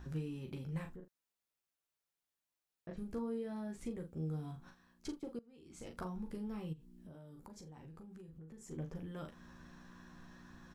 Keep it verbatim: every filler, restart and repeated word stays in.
về để nạp. Chúng tôi uh, xin được uh, chúc cho quý vị sẽ có một cái ngày uh, quay trở lại với công việc nó thật sự là thuận lợi.